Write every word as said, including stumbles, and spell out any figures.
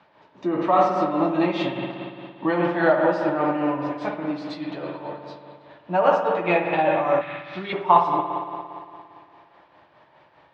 Through a process of elimination, we're able to figure out most of the Roman numerals except for these two do chords. Now let's look again at our three possible